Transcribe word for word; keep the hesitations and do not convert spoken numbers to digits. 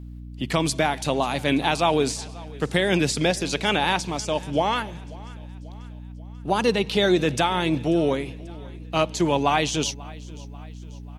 He comes back to life. And as I was preparing this message, I kind of asked myself, why? Why did they carry the dying boy up to Elijah's?